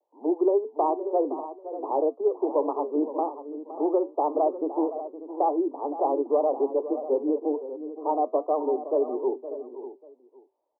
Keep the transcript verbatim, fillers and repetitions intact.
मुगलै तात्कालीन भारतीय उपमहाद्वीपमा मुगल साम्राज्यको शाही ढाँचाहरूद्वारा विकसित गरिएको खाना पकाउने शैली हो।